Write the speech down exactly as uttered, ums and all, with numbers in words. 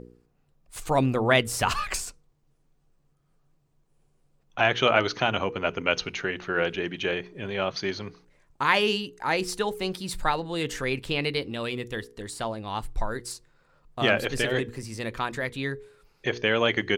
from the Red Sox. I actually, I was kind of hoping that the Mets would trade for uh, J B J in the offseason. I I still think he's probably a trade candidate, knowing that they're they're selling off parts, um, yeah, specifically because he's in a contract year. If they're like a good